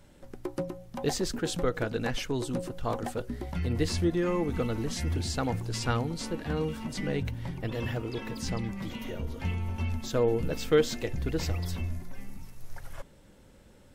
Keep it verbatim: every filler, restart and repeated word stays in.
This is Chris Burkhardt, the Nashville Zoo photographer. In this video we're gonna listen to some of the sounds that elephants make and then have a look at some details of them. So let's first get to the sounds.